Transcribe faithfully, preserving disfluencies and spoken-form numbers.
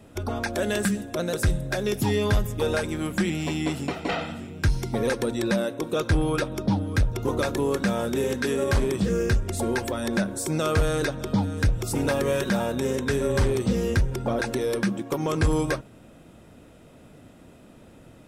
Hennessy, Hennessy, anything you want, girl, I give you free. Your body like Coca-Cola, Coca-Cola, lady. So fine like Cinderella, Cinderella, lady. Bad girl, would you come on over?